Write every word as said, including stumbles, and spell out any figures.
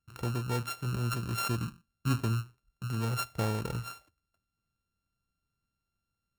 for the vegetables of the city, even of the less paradise.